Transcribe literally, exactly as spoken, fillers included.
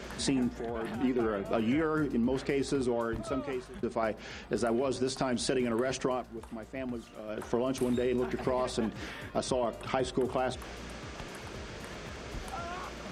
Seen for either a, a year in most cases, or in some cases, if I, as I was this time, sitting in a restaurant with my family uh, for lunch one day and looked across and I saw a high school class.